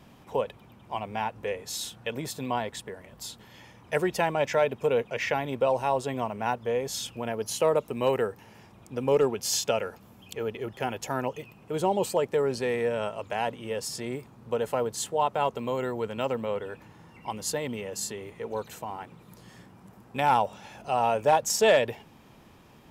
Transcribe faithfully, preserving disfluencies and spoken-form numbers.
put on a matte base, at least in my experience. Every time I tried to put a, a shiny bell housing on a matte base, when I would start up the motor, the motor would stutter. It would, it would kind of turn, it, it was almost like there was a, a bad E S C, but if I would swap out the motor with another motor on the same E S C, it worked fine. Now, uh, that said,